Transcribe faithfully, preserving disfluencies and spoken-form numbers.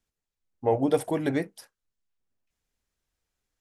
موجودة في كل بيت.